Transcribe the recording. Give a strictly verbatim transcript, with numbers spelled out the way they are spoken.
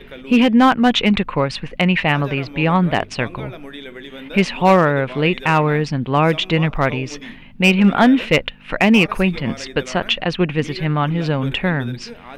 He had not much intercourse with any families beyond that circle. His horror of late hours and large dinner parties made him unfit for any acquaintance but such as would visit him on his own terms.